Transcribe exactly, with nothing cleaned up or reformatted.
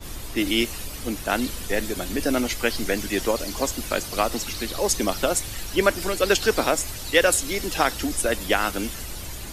punkt de und dann werden wir mal miteinander sprechen, wenn du dir dort ein kostenfreies Beratungsgespräch ausgemacht hast, jemanden von uns an der Strippe hast, der das jeden Tag tut seit Jahren